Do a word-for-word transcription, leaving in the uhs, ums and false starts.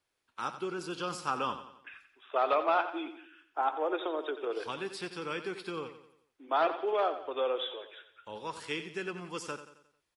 عبدالرضا جان سلام. سلام مهدی، احوال شما چطوره؟ حالت چطور های دکتر؟ من خوبم خدا را شکر. آقا خیلی دلمون واسه